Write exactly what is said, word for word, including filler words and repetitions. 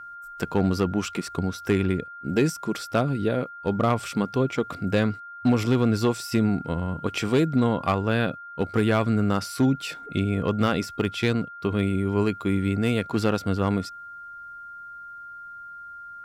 в такому забушківському стилі дискурс, та, я обрав шматочок, де, можливо, не зовсім о, очевидно, але оприявнена суть і одна із причин тої великої війни, яку зараз ми з вами